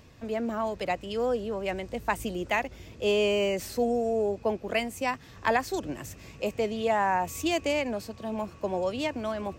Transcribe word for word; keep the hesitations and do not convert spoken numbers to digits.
También más operativo y obviamente facilitar eh, su concurrencia a las urnas. Este día siete nosotros hemos como gobierno hemos